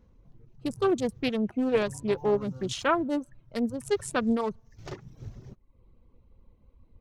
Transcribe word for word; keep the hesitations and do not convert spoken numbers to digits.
His soldiers peering curiously over his shoulders, and the six sub-North